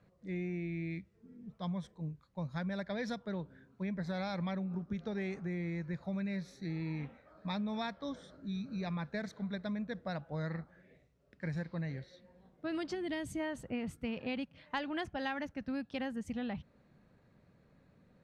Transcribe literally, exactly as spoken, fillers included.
Eh, estamos con, con Jaime a la cabeza, pero voy a empezar a armar un grupito de, de, de jóvenes eh, más novatos y, y amateurs completamente para poder crecer con ellos. Pues muchas gracias, este, Eric. ¿Algunas palabras que tú quieras decirle a la gente?